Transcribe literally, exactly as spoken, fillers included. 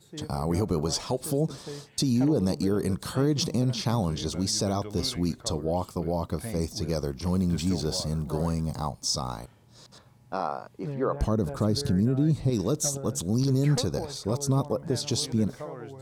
Uh, we hope it was helpful to you and that you're encouraged and challenged as we set out this week to walk the walk of faith together, joining Jesus in going outside. Uh, if you're a part of Christ's community, hey, let's let's lean into this. Let's not let this just be an